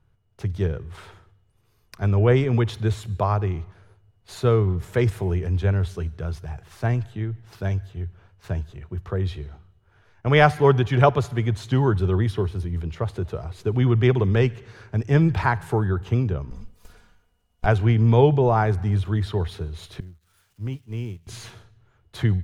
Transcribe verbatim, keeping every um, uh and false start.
to give. And the way in which this body so faithfully and generously does that. Thank you, thank you, thank you. We praise you. And we ask, Lord, that you'd help us to be good stewards of the resources that you've entrusted to us, that we would be able to make an impact for your kingdom as we mobilize these resources to meet needs, to